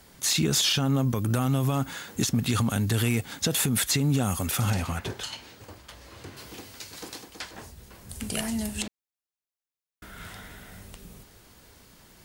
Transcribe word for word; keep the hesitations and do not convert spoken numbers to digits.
Zirschana Bogdanova ist mit ihrem Andrei seit fünfzehn Jahren verheiratet.